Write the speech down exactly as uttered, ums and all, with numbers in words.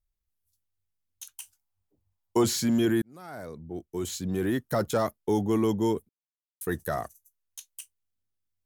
Osimiri Nile bụ osimiri kacha ogologo n'Afrịka.